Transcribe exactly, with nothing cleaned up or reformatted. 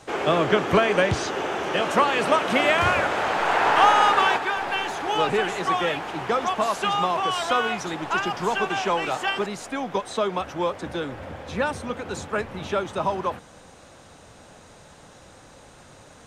Oh, good play this. He'll try his luck here. Oh my goodness, what Well, here it is again. He goes past his marker so easily with just a drop of the shoulder, but he's still got so much work to do. Just look at the strength he shows to hold off.